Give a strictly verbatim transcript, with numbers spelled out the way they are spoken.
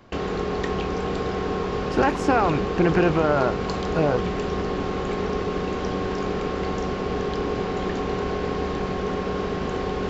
So that's um, been a bit of a, a